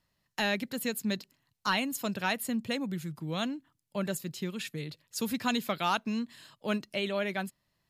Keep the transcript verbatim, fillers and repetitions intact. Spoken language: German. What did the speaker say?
äh, gibt es jetzt mit eins von dreizehn Playmobil-Figuren und das wird tierisch wild. So viel kann ich verraten. Und ey Leute, ganz